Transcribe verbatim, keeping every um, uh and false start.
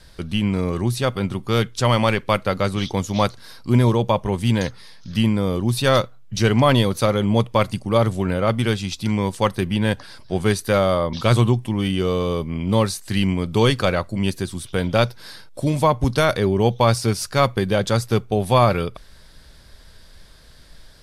din Rusia, pentru că cea mai mare parte a gazului consumat în Europa provine din Rusia. Germania e o țară în mod particular vulnerabilă și știm foarte bine povestea gazoductului Nord Stream doi, care acum este suspendat. Cum va putea Europa să scape de această povară?